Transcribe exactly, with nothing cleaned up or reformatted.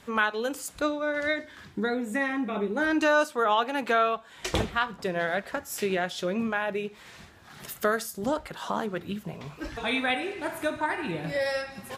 Madeline Stewart, Roseanne, Bobby Landos. We're all gonna go and have dinner at Katsuya, showing Maddie the first look at Hollywood Evening. Are you ready? Let's go party. Yeah.